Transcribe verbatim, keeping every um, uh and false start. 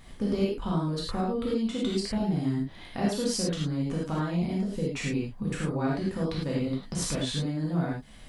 The date palm was probably introduced by man, as were certainly the vine and the fig tree, which were widely cultivated, especially in the north.